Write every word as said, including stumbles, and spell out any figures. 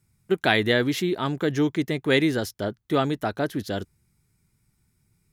कायद्याविशीं आमकां ज्यो कितें क्वेरीज आसतात त्यो आमी ताकाच विचारतात.